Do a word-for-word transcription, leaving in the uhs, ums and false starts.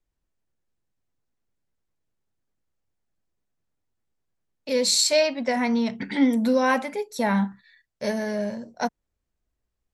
E, şey bir de hani dua dedik ya, e,